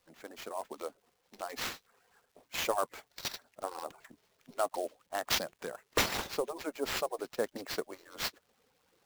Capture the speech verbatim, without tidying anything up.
and finish it off with a nice, sharp uh, knuckle accent there. So those are just some of the techniques that we use